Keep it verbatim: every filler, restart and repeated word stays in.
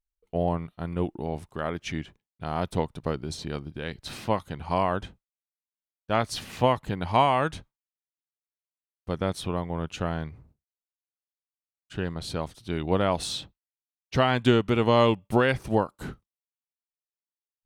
on a note of gratitude. Now, I talked about this the other day. It's fucking hard. That's fucking hard. But that's what I'm going to try and train myself to do. What else? Try and do a bit of old breath work.